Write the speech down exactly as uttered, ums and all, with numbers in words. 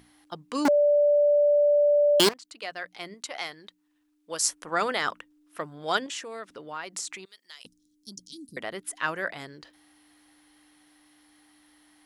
A boom chained together end to end was thrown out from one shore of the wide stream at night and anchored at its outer end.